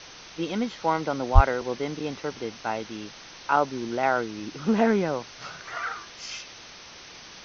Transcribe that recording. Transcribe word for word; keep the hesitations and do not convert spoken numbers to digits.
The image formed on the water will then be interpreted by the albulario